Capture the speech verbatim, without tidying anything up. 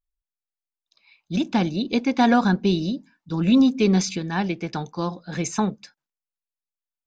L'Italie était alors un pays dont l'unité nationale était encore récente.